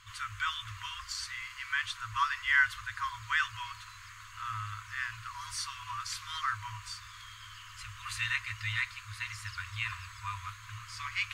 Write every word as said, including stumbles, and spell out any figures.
to build boats. You, you mentioned the baleniers, what they call a whaleboat, uh, and also uh, smaller boats. C'est pour cela que Toya qui vous allez s'épargner en quoi. So he